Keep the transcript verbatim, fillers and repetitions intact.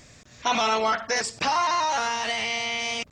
I'm gonna work this party.